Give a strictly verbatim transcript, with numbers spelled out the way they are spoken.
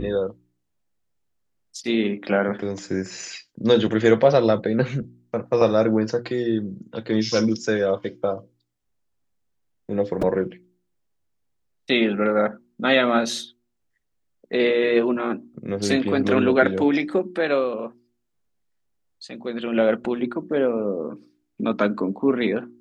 edad. Sí, claro. Entonces, no, yo prefiero pasar la pena, para pasar la vergüenza que a que mi salud se vea afectada de una forma horrible. Sí, es verdad. No hay más. Eh, uno No sé se si piensas encuentra lo en un mismo que lugar yo. público, pero se encuentra en un lugar público, pero no tan concurrido.